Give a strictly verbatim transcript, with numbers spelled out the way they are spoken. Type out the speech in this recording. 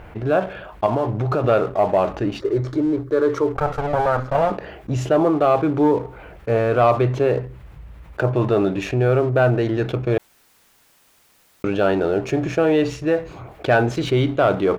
Ama bu kadar abartı işte etkinliklere çok katılmalar falan İslam'ın da abi bu e, rağbete kapıldığını düşünüyorum. Ben de İlle Top duracağına inanıyorum. Çünkü şu an U F C'de kendisi şey iddia ediyor.